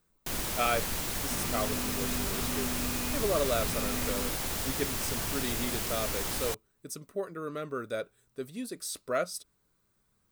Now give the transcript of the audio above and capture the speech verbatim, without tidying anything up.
Uh, this is Kyle with the Voice of the Industry. We have a lot of laughs on our show. We get into some pretty heated topics, so it's important to remember that the views expressed